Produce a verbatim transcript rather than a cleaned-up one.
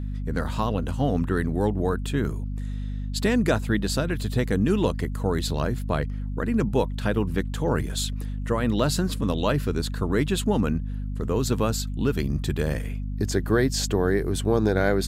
in their Holland home during World War Two. Stan Guthrie decided to take a new look at Corrie's life by writing a book titled Victorious, drawing lessons from the life of this courageous woman for those of us living today. It's a great story. It was one that I was